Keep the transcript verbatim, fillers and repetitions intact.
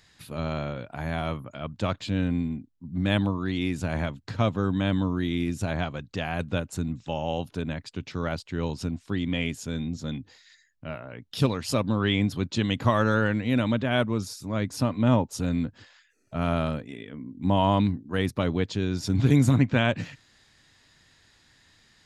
uh, I have abduction memories. I have cover memories. I have a dad that's involved in extraterrestrials and Freemasons and uh, killer submarines with Jimmy Carter. And, you know, my dad was like something else. And uh, mom raised by witches and things like that.